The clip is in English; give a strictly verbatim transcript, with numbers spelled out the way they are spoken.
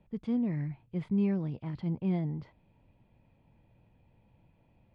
The dinner is nearly at an end.